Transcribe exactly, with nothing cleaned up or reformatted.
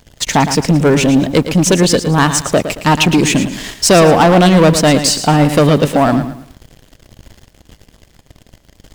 tracks a conversion. It considers it last click attribution. So I went on your website, I filled out the form.